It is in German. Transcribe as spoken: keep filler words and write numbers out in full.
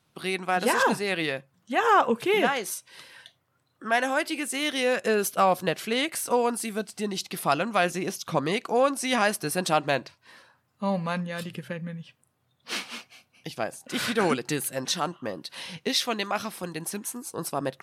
reden, weil das ja. ist eine Serie. Ja, okay. Nice. Meine heutige Serie ist auf Netflix und sie wird dir nicht gefallen, weil sie ist Comic und sie heißt Disenchantment. Oh Mann, ja, die gefällt mir nicht. Ich weiß. Ich wiederhole. Disenchantment ist von dem Macher von den Simpsons, und zwar Matt